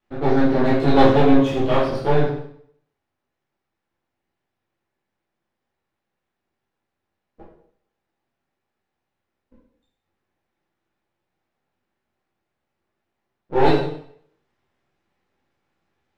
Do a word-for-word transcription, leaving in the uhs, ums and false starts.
Depois na internet eu não vou digital essas coisas. Oi?